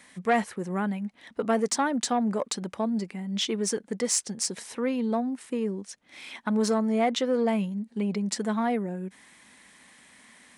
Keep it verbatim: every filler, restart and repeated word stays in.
breath with running, but by the time Tom got to the pond again, she was at the distance of three long fields and was on the edge of the lane leading to the high road.